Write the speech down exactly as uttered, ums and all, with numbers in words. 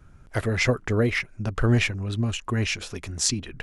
After a short duration, the permission was most graciously conceded.